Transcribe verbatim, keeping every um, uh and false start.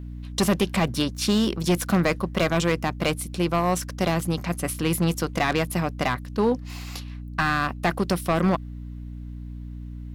Čo sa týka detí, v detskom veku prevažuje tá precitlivosť, ktorá vzniká cez sliznicu tráviaceho traktu a takúto formu